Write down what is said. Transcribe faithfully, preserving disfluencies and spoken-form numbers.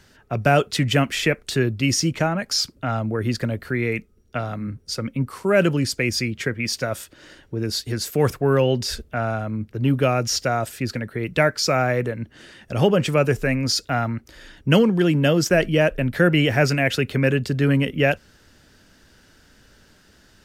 about to jump ship to D C Comics, um, where he's going to create um, some incredibly spacey, trippy stuff with his, his Fourth World, um, the New Gods stuff. He's going to create Darkseid and, and a whole bunch of other things. Um, no one really knows that yet, and Kirby hasn't actually committed to doing it yet.